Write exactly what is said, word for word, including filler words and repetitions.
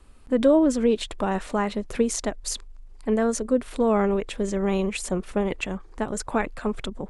The door was reached by a flight of three steps, and there was a good floor on which was arranged some furniture that was quite comfortable.